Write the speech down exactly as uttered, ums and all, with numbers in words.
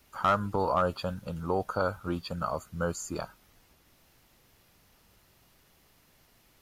Humble origin in Lorca region of Murcia.